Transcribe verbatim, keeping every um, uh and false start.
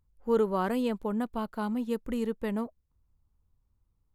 ஒரு வாரம் என் பொண்ண பாக்காம எப்படி இருப்பேனோ?